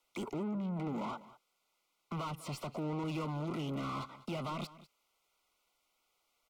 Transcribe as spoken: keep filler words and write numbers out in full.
uunin luo. Vatsasta kuului jo murinaa ja vars...